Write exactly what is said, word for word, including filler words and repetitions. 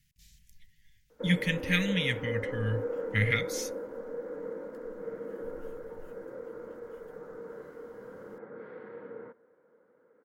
You can tell me about her, perhaps.